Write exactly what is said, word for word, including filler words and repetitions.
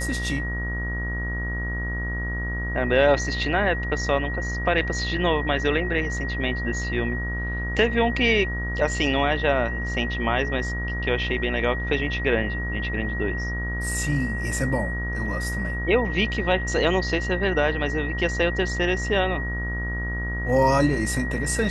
Assisti. Eu assisti na época só, nunca parei pra assistir de novo, mas eu lembrei recentemente desse filme. Teve um que, assim, não é já recente mais, mas que que eu achei bem legal, que foi Gente Grande, Gente Grande dois. Sim, esse é bom. Eu gosto também. Eu vi que vai, eu não sei se é verdade, mas eu vi que ia sair o terceiro esse ano. Olha, isso é interessante.